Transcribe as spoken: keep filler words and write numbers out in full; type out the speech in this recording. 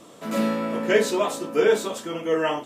Okay, so that's the verse. That's going to go around